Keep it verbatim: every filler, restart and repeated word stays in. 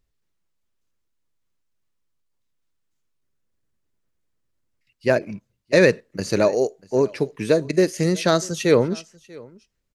Ya evet, mesela o o çok güzel. Bir de senin şansın şey olmuş.